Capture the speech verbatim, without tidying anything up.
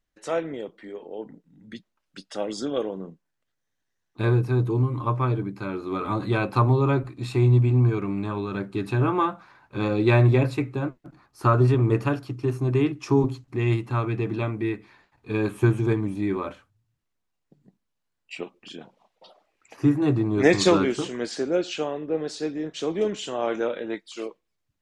Metal mi yapıyor? O bir, bir tarzı var onun. Evet, evet, onun apayrı bir tarzı var. A- Ya tam olarak şeyini bilmiyorum ne olarak geçer ama e, yani gerçekten sadece metal kitlesine değil çoğu kitleye hitap edebilen bir e, sözü ve müziği var. Çok güzel. Siz ne Ne dinliyorsunuz daha çalıyorsun çok? mesela? Şu anda mesela diyelim çalıyor musun hala elektro?